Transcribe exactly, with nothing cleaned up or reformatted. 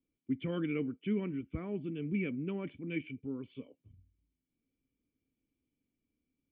We targeted over two hundred thousand, and we have no explanation for ourselves.